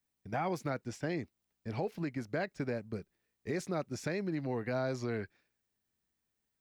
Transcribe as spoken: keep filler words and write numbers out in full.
And now it's not the same. And hopefully it gets back to that, but it's not the same anymore, guys. Or